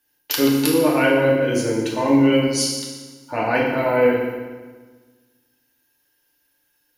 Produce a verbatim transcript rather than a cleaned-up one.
Tofua, Iowa is in Tongass, Ha'aikai,